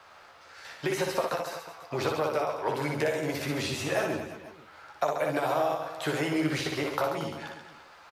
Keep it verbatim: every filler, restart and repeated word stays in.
ليست فقط مجرد عضو دائم في مجلس الأمن أو أنها تهيمن بشكل قوي